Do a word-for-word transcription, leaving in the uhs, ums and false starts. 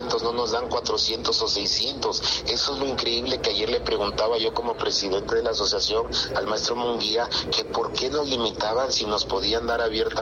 no nos dan cuatrocientos o seiscientos. Eso es lo increíble, que ayer le preguntaba yo como presidente de la asociación al maestro Munguía que por qué nos limitaban si nos podían dar abiertamente